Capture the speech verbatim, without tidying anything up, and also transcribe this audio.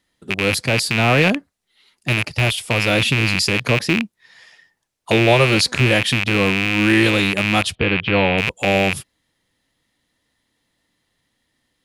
the worst case scenario, and the catastrophization, as you said, Coxie, a lot of us could actually do a really, a much better job of